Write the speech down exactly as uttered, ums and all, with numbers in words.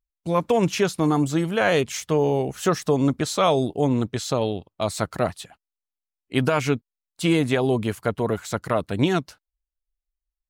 Платон честно нам заявляет, что все, что он написал, он написал о Сократе. И даже те диалоги, в которых Сократа нет,